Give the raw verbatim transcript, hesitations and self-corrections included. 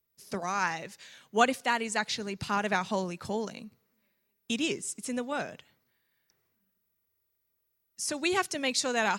thrive? What if that is actually part of our holy calling? It is. It's in the Word. So we have to make sure that our